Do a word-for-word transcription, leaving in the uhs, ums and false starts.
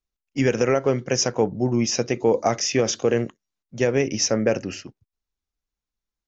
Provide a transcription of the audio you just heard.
Iberdrolako enpresako buru izateko akzio askoren jabe izan behar duzu.